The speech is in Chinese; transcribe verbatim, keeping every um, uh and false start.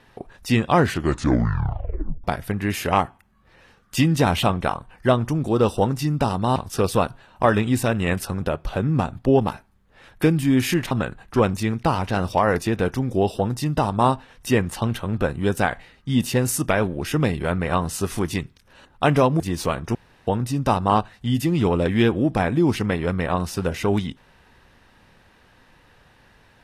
近二十个交易，百分之十二。金价上涨让中国的黄金大妈测算二零一三年曾的盆满钵满。根据市场们转经大战华尔街的中国黄金大妈建仓成本约在一千四百五十美元每盎司附近，按照目计算，中黄金大妈已经有了约五百六十美元每盎司的收益。